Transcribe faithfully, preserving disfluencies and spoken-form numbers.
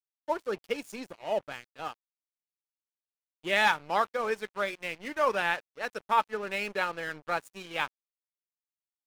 Unfortunately, K C's all banged up. Yeah, Marco is a great name. You know that. That's a popular name down there in Brasilia.